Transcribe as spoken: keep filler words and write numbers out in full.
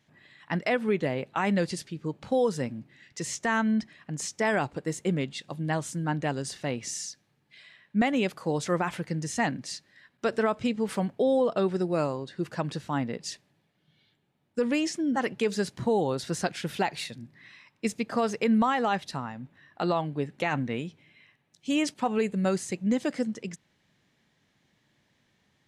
And every day I notice people pausing to stand and stare up at this image of Nelson Mandela's face. Many, of course, are of African descent, but there are people from all over the world who've come to find it. The reason that it gives us pause for such reflection is because in my lifetime, along with Gandhi, he is probably the most significant example